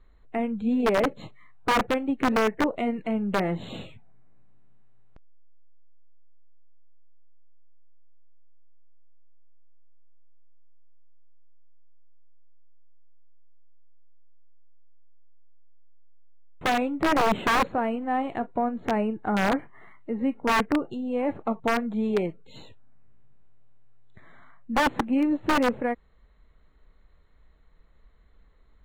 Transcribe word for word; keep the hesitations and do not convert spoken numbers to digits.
and G H perpendicular to N N dash. Find the ratio sin I upon sin R is equal to E F upon G H. This gives the refractive